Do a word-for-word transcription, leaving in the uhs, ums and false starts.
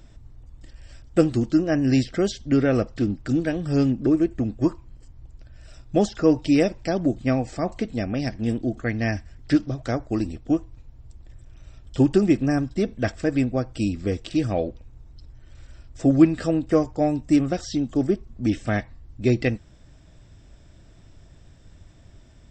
Tân Thủ tướng Anh Liz Truss đưa ra lập trường cứng rắn hơn đối với Trung Quốc. Moscow, Kiev cáo buộc nhau pháo kích nhà máy hạt nhân Ukraine trước báo cáo của Liên Hiệp Quốc. Thủ tướng Việt Nam tiếp đặc phái viên Hoa Kỳ về khí hậu. Phụ huynh không cho con tiêm vaccine Covid bị phạt, gây tranh